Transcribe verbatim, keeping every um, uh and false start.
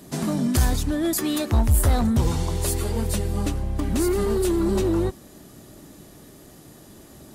Je me suis renfermée.